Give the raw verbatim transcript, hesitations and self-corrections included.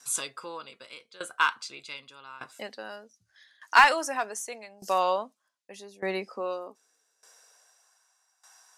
so corny, but it does actually change your life. It does. I also have a singing bowl, which is really cool.